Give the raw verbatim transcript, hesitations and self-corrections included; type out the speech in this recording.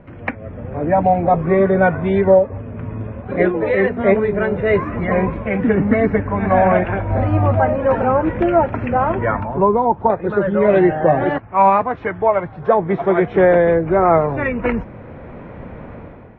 Abbiamo un Gabriele in arrivo. Gabriele sono come i Franceschi, è il mese con noi. Primo panino pronto, attivato. Lo do qua, questo signore di qua. No, la faccia è buona perché già ho visto che c'è già...